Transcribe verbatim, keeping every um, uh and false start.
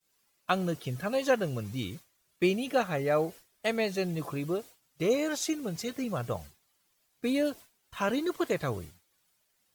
आंनो खिन्थानाय जादोंमोन दि बेनि गाहायाव एमेजननिख्रुइबो देरसिन मोनसे दैमा दं। बेयो थारैनो फोथायथावै!